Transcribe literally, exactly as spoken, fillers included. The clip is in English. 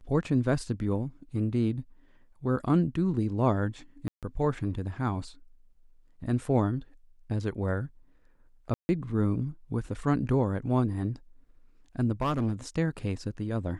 Porch and vestibule, indeed, were unduly large in proportion to the house, and formed, as it were, a big room with the front door at one end, and the bottom of the staircase at the other.